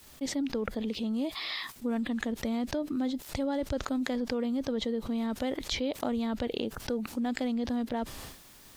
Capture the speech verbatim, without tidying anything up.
इसे हम तोड़ कर लिखेंगे, गुणनखंड करते हैं। तो मध्य वाले पद को हम कैसे तोड़ेंगे, तो बच्चों देखो यहाँ पर छः और यहाँ पर एक, तो गुना करेंगे तो हमें प्राप्त